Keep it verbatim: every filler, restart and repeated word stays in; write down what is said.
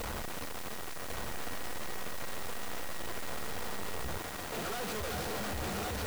Congratulations.